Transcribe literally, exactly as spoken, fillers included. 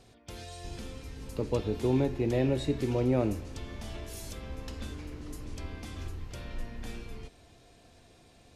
Τοποθετούμε την ένωση τιμονιών.